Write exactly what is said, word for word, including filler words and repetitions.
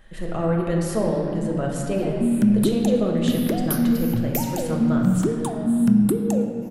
If it had already been sold, as above stated, the change of ownership was not to take place for some months.